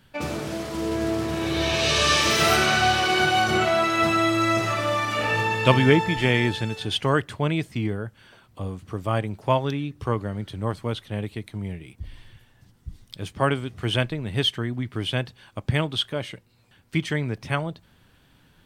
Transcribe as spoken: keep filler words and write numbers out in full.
W A P J is in its historic twentieth year of providing quality programming to Northwest Connecticut community. As part of it presenting the history, we present a panel discussion featuring the talent